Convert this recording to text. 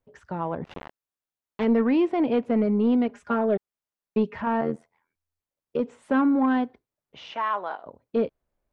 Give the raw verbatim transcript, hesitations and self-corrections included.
scholarship. And the reason it's an anemic scholarship because it's somewhat shallow. It